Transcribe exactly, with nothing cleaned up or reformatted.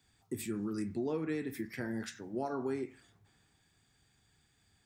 if you're really bloated, if you're carrying extra water weight,